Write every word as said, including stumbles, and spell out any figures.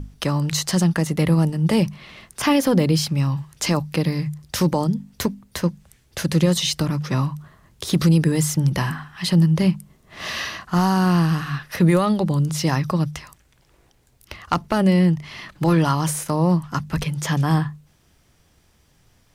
겸 주차장까지 내려갔는데 차에서 내리시며 제 어깨를 두 번 툭툭 두드려 주시더라고요. 기분이 묘했습니다 하셨는데 아, 그 묘한 거 뭔지 알 것 같아요. 아빠는 뭘 나왔어? 아빠 괜찮아?